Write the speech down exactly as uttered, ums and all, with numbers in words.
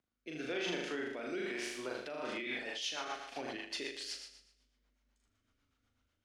In the version approved by Lucas, the letter W had sharp pointed tips.